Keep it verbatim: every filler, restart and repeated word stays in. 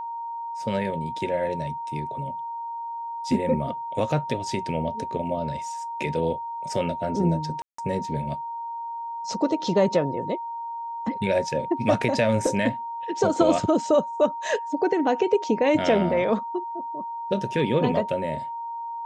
そのように生きられないっていうこのジレンマ、分かってほしいとも全く思わないですけど、そんな感じになっちゃってますね、うん、自分は。そこで着替えちゃうんだよね。着替えちゃう。負けちゃうんですね。そうそうそうそうそう。そこで負けて着替えちゃうんだよ。ちょっと今日夜またね、